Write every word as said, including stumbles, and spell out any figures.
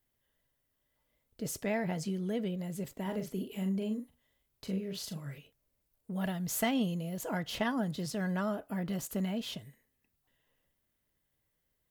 Despair has you living as if that is the ending to your story. What I'm saying is our challenges are not our destination.